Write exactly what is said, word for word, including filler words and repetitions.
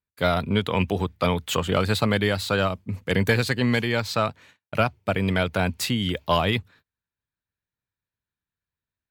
nyt on puhuttanut sosiaalisessa mediassa ja perinteisessäkin mediassa räppäri nimeltään T I